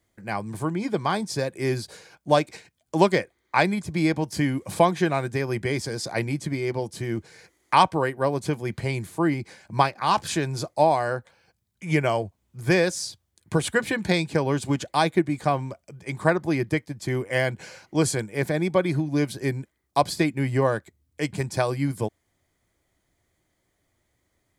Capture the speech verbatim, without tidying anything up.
Now, for me, the mindset is like, look at, I need to be able to function on a daily basis. I need to be able to operate relatively pain-free. My options are, you know, this, prescription painkillers, which I could become incredibly addicted to. And listen, if anybody who lives in upstate New York, it can tell you the